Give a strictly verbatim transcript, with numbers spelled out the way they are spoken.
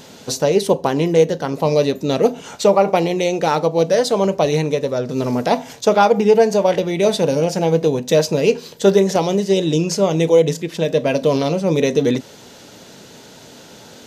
వస్తాయి. సో పన్నెండు అయితే కన్ఫామ్గా చెప్తున్నారు. సో ఒకవేళ పన్నెండు ఏం కాకపోతే సో మనకు పదిహేనుకి అయితే వెళ్తుంది అనమాట. సో కాబట్టి ఇది ఫ్రెండ్స్ వాటి వీడియో. సో రిజల్ట్స్ అనేవి అయితే వచ్చేస్తున్నాయి. సో దీనికి సంబంధించి లింక్స్ అన్నీ కూడా డిస్క్రిప్షన్ అయితే పెడుతూ ఉన్నాను. సో మీరైతే వెళ్ళి